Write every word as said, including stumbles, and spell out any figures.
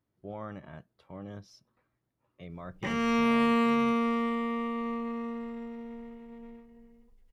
Born at Tournus, a market town in